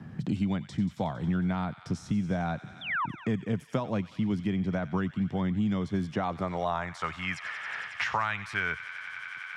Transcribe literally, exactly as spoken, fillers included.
he went too far, and you're not to see that. It, it felt like he was getting to that breaking point. He knows his job's on the line, so he's trying to